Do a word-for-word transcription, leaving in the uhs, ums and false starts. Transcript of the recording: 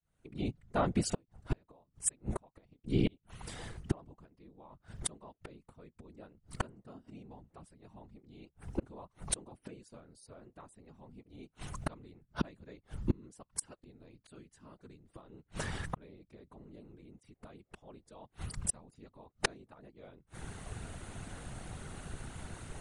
協議，但必須係一個正確嘅協議。特朗普強調話，中國比佢本人更加希望達成一項協議。佢話中國非常想達成一項協議。今年係佢哋五十七年嚟最差嘅年份，佢哋嘅供應鏈徹底破裂咗，就好似一個雞蛋一樣。